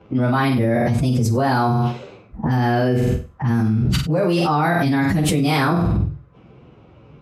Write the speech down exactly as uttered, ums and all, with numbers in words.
reminder, I think, as well, of um, where we are in our country now